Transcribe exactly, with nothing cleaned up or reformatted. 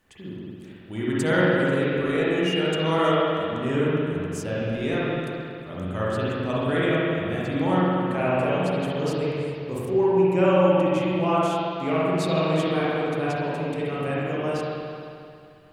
We return with a brand new show tomorrow at noon and at seven p.m. From the Carver Central Public Radio, I'm Matthew Moore. I'm Kyle Jones. Thanks for listening. Before we go, did you watch the Arkansas Razorbacks basketball team take on Vanderbilt last night?